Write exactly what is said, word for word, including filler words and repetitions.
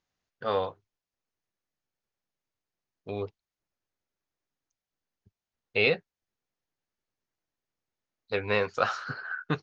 اه. قول. ايه؟ لبنان صح.